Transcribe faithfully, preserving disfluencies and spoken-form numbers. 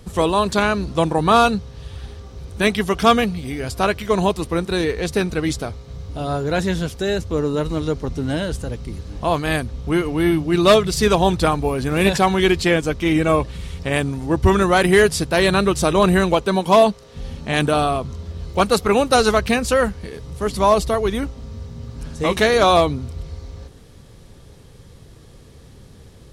For a long time, Don Román, thank you for coming y estar aquí con nosotros por entre esta entrevista. Uh, gracias a ustedes por darnos la oportunidad de estar aquí. Oh man, we we we love to see the hometown boys. You know, anytime we get a chance aquí, you know, and we're proving it right here. Se está llenando el salón here in Cuauhtémoc Hall. And uh, ¿cuántas preguntas, if I can, sir? First of all, I'll start with you. Sí. Okay. Um,